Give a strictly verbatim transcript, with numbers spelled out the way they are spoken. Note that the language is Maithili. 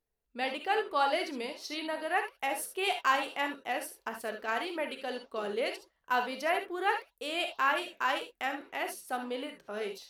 मेडिकल कॉलेजमे श्रीनगरक एस के आई एम एस आ सरकारी मेडिकल कॉलेज आ विजयपुरक ए आई आई एम एस सम्मिलित अछि।